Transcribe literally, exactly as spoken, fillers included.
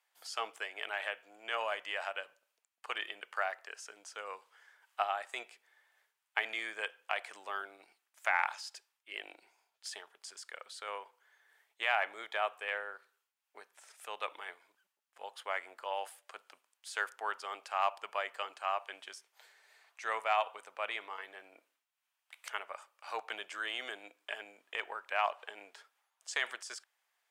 something, and I had no idea how to put it into practice. And so uh, I think I knew that I could learn fast in San Francisco. So yeah, I moved out there with filled up my Volkswagen Golf, put the surfboards on top, the bike on top, and just drove out with a buddy of mine, and kind of a hope and a dream, and, and it worked out. And San Francisco,